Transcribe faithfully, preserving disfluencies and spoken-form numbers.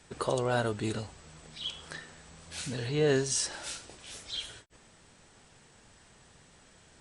The Colorado beetle. There he is.